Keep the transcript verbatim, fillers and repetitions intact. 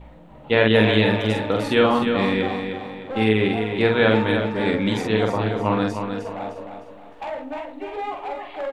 ¿Qué haría alguien en esta situación? Eh, ¿qué, qué realmente Lee sería capaz de tomar una decisión?